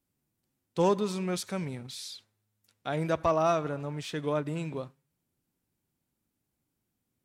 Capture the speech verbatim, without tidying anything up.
todos os meus caminhos. Ainda a palavra não me chegou à língua,